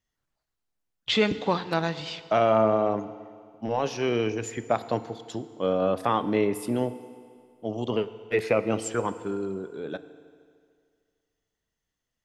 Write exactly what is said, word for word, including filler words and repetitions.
Tu aimes quoi dans la vie? Euh, Moi, je, je suis partant pour tout. Euh, Enfin, mais sinon, on voudrait faire bien sûr un peu euh, la